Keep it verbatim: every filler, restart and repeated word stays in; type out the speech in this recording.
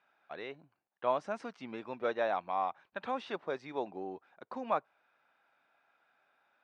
ပါတယ်။ဒေါ်ဆန်းစုကြည်မေကွန်းပြောကြရမှာ၂၀၀၈ဖွဲ့စည်းပုံကိုအခုမှ